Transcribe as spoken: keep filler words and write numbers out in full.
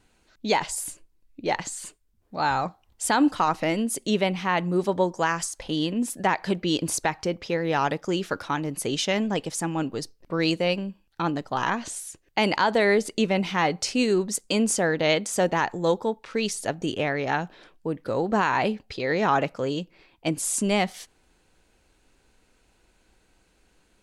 Yes. Yes. Wow. Some coffins even had movable glass panes that could be inspected periodically for condensation, like if someone was breathing on the glass. And others even had tubes inserted so that local priests of the area would go by periodically and sniff